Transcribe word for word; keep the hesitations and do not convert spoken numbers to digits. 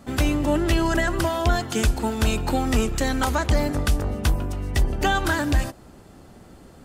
Mbinguni urembo wake kumi kumi ten over ten. Kama na